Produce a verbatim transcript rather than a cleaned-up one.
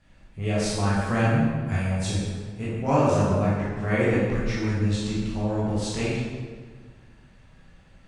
Yes, my friend, I answered, it was an electric ray that put you in this deplorable state.